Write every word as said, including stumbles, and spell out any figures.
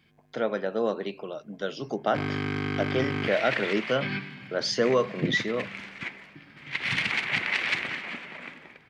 Treballador agrícola desocupat, aquell que acredita la seua condició